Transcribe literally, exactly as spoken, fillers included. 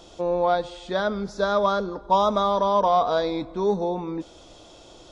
والشمس والقمر رأيتهم